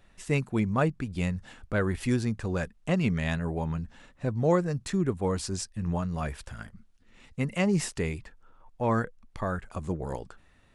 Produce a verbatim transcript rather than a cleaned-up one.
I think we might begin by refusing to let any man or woman have more than two divorces in one lifetime, in any state or part of the world.